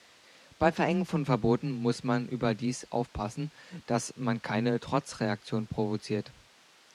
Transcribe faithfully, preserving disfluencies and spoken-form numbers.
Bei Verhängen von Verboten muss man überdies aufpassen, dass man keine Trotzreaktion provoziert.